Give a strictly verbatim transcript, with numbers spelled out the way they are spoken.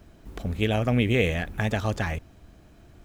ผมคิดแล้วต้องมีพี่เอ๋น่าจะเข้าใจ